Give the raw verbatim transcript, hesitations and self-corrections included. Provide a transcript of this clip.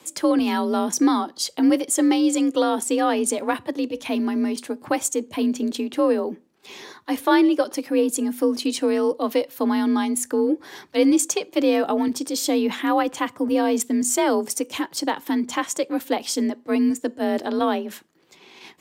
Tawny Owl last March, and with its amazing glassy eyes it rapidly became my most requested painting tutorial. I finally got to creating a full tutorial of it for my online school, but in this tip video I wanted to show you how I tackle the eyes themselves to capture that fantastic reflection that brings the bird alive.